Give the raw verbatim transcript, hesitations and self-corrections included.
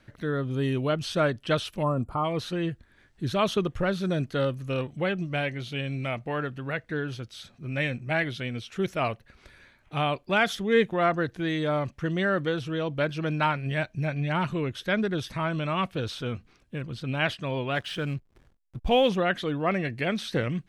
Director of the website Just Foreign Policy. He's also the president of the web magazine uh, board of directors. It's the name magazine is Truth Out. Uh, last week, Robert, the uh, premier of Israel, Benjamin Netanyahu, extended his time in office. Uh, it was a national election. The polls were actually running against him.